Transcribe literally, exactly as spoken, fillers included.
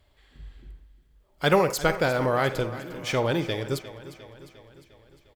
I don't expect that M R I to show anything at this point.